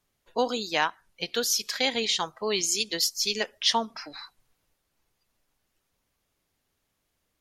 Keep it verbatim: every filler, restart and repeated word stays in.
Oriya est aussi très riche en poésie de style tchangpu.